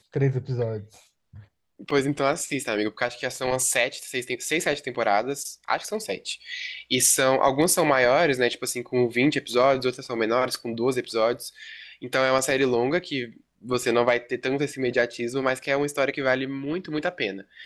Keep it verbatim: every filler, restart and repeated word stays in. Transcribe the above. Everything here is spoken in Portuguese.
três episódios. Pois então assista, amigo, porque acho que são umas sete, seis, tem- seis, sete temporadas. Acho que são sete. E são, algumas são maiores, né? Tipo assim, com vinte episódios, outras são menores, com doze episódios. Então é uma série longa que você não vai ter tanto esse imediatismo, mas que é uma história que vale muito, muito a pena.